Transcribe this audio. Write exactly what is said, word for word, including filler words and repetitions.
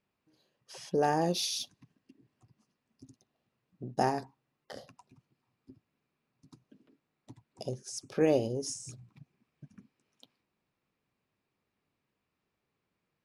flash back express